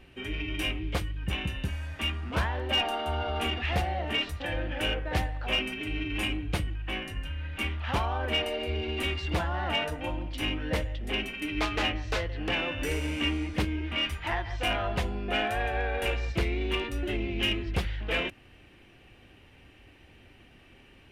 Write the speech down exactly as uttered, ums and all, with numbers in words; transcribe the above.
My love has turned her back on me. Heartaches, why won't you let me be? I said, now baby, have some mercy, please. Don't